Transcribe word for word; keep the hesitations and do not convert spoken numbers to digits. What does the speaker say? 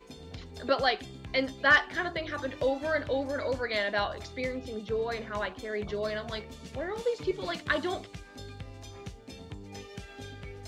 But like, and that kind of thing happened over and over and over again about experiencing joy and how I carry joy. And I'm like, where are all these people? Like, I don't